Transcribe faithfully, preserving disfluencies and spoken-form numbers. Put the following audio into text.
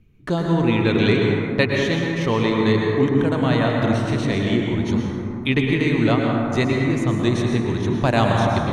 Chicago റീഡറിലെ Ted ഷോലെയുടെ ഉത്കടമായ ദൃശ്യശൈലിയെക്കുറിച്ചും ഇടയ്ക്കിടെയുള്ള ജനകീയ സന്ദേശത്തെക്കുറിച്ചും പരാമർശിക്കുന്നു.